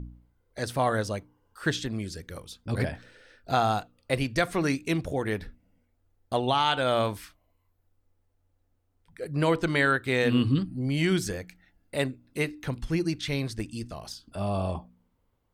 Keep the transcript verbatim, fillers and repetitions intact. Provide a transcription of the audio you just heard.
as far as like Christian music goes. Okay. Right? Uh, and he definitely imported a lot of North American mm-hmm. music, and it completely changed the ethos. Oh.